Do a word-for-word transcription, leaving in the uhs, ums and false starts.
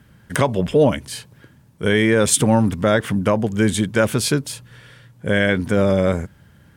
a couple points. They uh, stormed back from double-digit deficits, and uh,